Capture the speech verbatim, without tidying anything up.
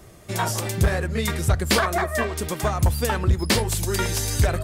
Mad at me cause I can finally afford to provide my family with groceries. Got a